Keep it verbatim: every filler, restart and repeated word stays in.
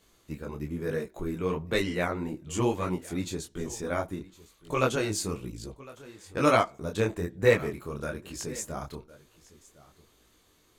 dicano di vivere quei loro begli anni giovani, felici e spensierati con la gioia e il sorriso. E allora la gente deve ricordare chi sei stato.